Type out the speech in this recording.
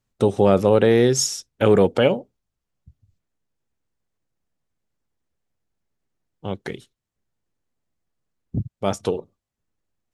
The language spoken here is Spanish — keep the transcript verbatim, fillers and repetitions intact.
¿Tu jugador es europeo? Ok, vas tú.